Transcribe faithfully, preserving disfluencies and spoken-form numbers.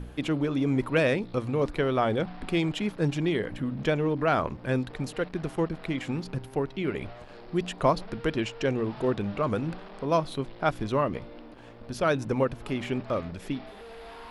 Major William McRae of North Carolina became chief engineer to General Brown and constructed the fortifications at Fort Erie, which cost the British General Gordon Drummond the loss of half his army, besides the mortification of defeat.